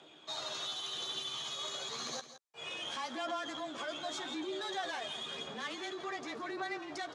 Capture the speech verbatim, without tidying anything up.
হায়দ্রাবাদ এবং ভারতবর্ষের বিভিন্ন জায়গায় নারীদের উপরে যে পরিমাণে নির্যাতন